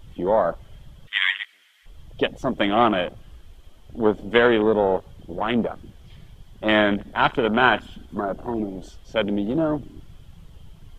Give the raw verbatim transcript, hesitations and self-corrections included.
if you are, you know, you can get something on it with very little wind-up. And after the match, my opponents said to me, you know,